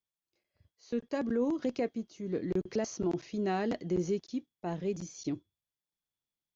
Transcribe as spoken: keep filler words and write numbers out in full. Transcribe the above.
Ce tableau récapitule le classement final des équipes par édition.